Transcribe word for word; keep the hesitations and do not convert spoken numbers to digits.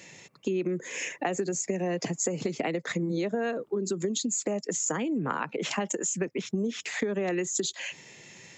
geben. Also das wäre tatsächlich eine Premiere und so wünschenswert es sein mag. Ich halte es wirklich nicht für realistisch,